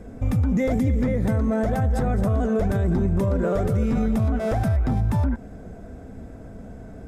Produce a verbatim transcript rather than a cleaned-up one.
देही पे हमारा चढ़ल नहीं बरदी।